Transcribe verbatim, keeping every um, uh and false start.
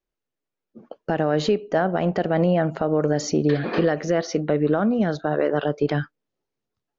Però Egipte va intervenir en favor d'Assíria i l'exèrcit babiloni es va haver de retirar.